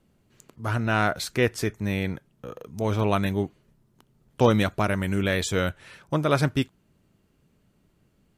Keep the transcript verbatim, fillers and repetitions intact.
vähän nämä sketsit, niin voisi olla niin kuin toimia paremmin yleisöön. On tällaisen pik-